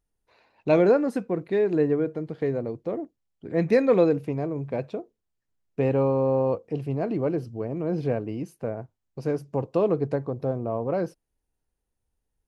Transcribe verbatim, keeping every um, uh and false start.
La verdad no sé por qué le llevé tanto hate al autor. Entiendo lo del final un cacho, pero el final igual es bueno, es realista. O sea, es por todo lo que te ha contado en la obra, es